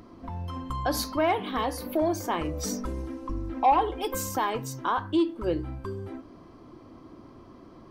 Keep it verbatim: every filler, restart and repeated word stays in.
A square has four sides. All its sides are equal.